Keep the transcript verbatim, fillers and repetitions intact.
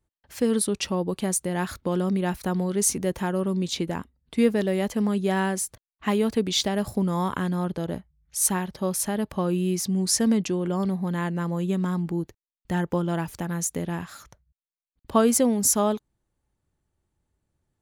فرز و چابک از درخت بالا میرفتم و رسیده ترا رو میچیدم. توی ولایت ما یزد حیات بیشتر خونه‌ها انار داره. سر تا سر پاییز موسم جولان و هنرنمایی من بود در بالا رفتن از درخت. پاییز اون سال